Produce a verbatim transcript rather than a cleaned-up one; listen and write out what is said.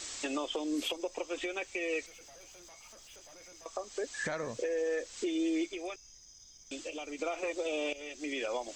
No, son, son dos profesiones que, que se, parecen, se parecen bastante. Claro. Eh, y, y bueno, el arbitraje eh, es mi vida, vamos.